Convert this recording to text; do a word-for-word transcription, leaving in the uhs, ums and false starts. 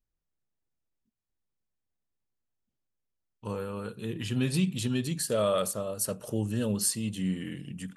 Ouais, ouais. Et je me dis, je me dis que ça, ça, ça provient aussi du, du